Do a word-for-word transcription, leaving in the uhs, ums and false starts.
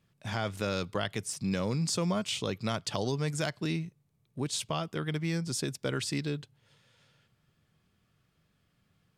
have the brackets known so much, like not tell them exactly which spot they're going to be in to say it's better seated.